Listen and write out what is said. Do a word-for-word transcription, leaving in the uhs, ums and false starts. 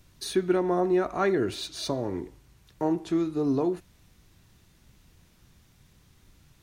Subramania Iyer's song, Onto the Low